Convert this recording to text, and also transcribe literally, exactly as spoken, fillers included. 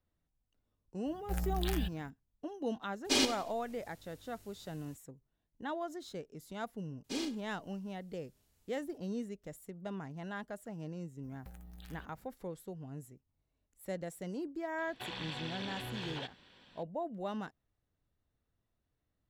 Nwumasio ho hia, mbom azekoro a ɔwɔ de akyerɛkyerɛfo hyɛ no nso na wɔze hyɛ esuafo mu nhia a ohia de yɛze enyizi kɛse bɛma hɛn ankasa hɛn nzinua na afoforo so honze. Sɛ dasani biara te nzinua na ase yɛ a ɔbɔboa ma